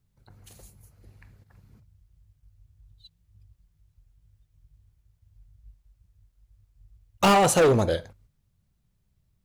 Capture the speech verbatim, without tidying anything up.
ああ、最後まで。